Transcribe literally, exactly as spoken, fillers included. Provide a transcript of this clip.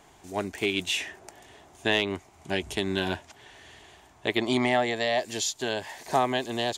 one-page thing. I can uh, I can email you that. Just uh, comment and ask